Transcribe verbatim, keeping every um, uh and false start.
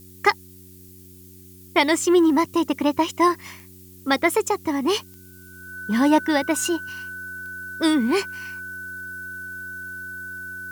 か、楽しみに待っていてくれた人、待たせちゃったわね。ようやく私、うんうん。